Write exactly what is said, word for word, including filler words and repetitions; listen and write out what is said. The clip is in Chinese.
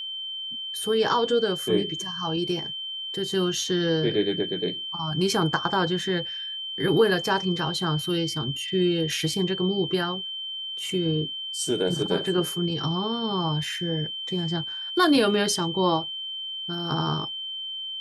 所以澳洲的福利比对较好一点。这就是对对对对对对啊、你想达到就是呃为了家庭着想，所以想去实现这个目标，去是的，是的。拿到这个福利。哦，是这样想。那你有没有想过，呃，